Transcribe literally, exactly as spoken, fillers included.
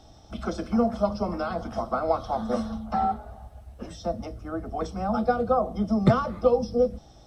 Because if you don't talk to him, then I have to talk to him. I don't want to talk to him. You sent Nick Fury to voicemail? I gotta go. You do not ghost Nick